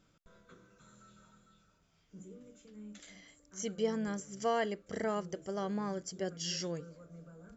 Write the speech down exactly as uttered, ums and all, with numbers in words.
тебя назвали правда поломала тебя джой